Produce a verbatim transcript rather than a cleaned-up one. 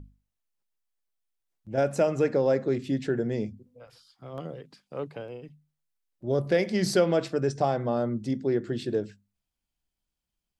That sounds like a likely future to me. Yes. All right. Okay. Well, thank you so much for this time. I'm deeply appreciative.